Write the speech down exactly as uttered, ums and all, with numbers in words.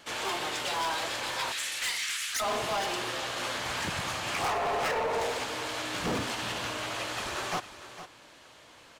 Oh my god. So funny.